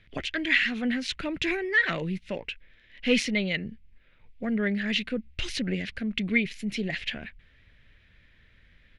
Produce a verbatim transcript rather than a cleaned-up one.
What under heaven has come to her now? He thought, hastening in, wondering how she could possibly have come to grief since he left her.